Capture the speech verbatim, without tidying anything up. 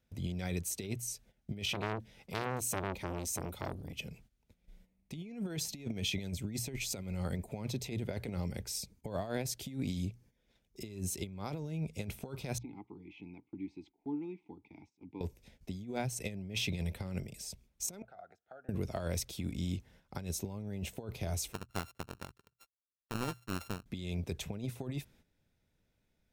the United States, Michigan, and the seven-county SunCog region. The University of Michigan's Research Seminar in Quantitative Economics, or R S Q E, is a modeling and forecasting operation that produces quarterly forecasts of both the U S and Michigan economies. SemCog has partnered with R S Q E on its long-range forecast for the past couple decades, being the twenty forty